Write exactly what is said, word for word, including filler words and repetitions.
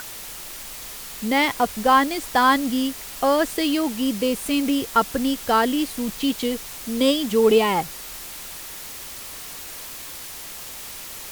नै अफगानिस्तान गी असहयोगी देसें दी अपनी काली सूची च नेईं जोड़ेआ ऐ।